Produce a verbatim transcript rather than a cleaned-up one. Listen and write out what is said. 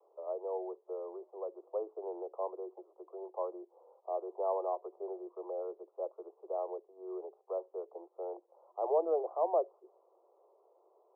I know with the recent legislation and the accommodations with the Green Party, uh, there's now an opportunity for mayors, et cetera, to sit down with you and express their concerns. I'm wondering how much